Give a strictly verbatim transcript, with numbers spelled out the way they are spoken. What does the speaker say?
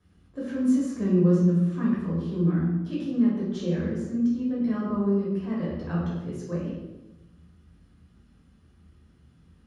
The Franciscan was in a frightful humour, kicking at the chairs, and even elbowing a cadet out of his way.